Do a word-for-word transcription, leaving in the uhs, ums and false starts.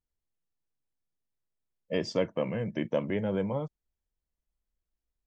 Exactamente. Y también además